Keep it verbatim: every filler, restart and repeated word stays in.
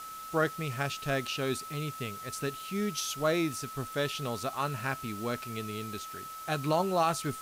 Broke Me hashtag shows anything, it's that huge swathes of professionals are unhappy working in the industry. At long last, we've